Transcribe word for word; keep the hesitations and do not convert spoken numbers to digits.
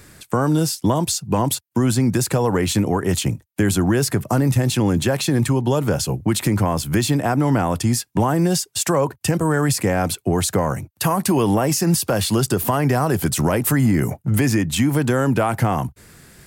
Firmness, lumps, bumps, bruising, discoloration, or itching. There's a risk of unintentional injection into a blood vessel, which can cause vision abnormalities, blindness, stroke, temporary scabs, or scarring. Talk to a licensed specialist to find out if it's right for you. Visit Juvederm dot com.